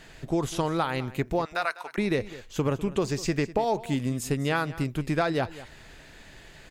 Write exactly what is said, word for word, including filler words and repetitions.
Un corso online che può andare a coprire, soprattutto se siete pochi gli insegnanti in tutta Italia,